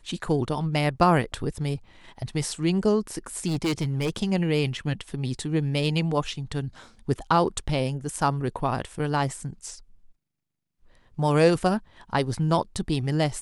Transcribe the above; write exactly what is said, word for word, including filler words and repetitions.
She called on Mayor Barrett with me, and Miss Ringgold succeeded in making an arrangement for me to remain in Washington without paying the sum required for a licence. Moreover, I was not to be molested.